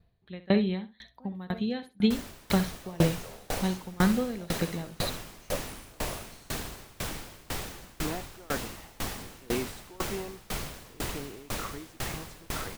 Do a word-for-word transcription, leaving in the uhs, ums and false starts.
completaría con Matías Di Pasquale al comando de los teclados.